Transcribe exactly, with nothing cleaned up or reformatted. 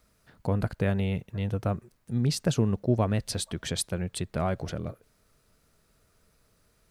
kontakteja, niin, niin tota, mistä sun kuva metsästyksestä nyt sitten aikuisella